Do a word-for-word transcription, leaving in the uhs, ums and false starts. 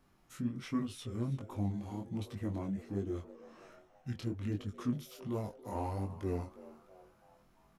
viel Schönes zu hören bekommen habe, musste ich ja meinen, ich wäre der etablierte Künstler, aber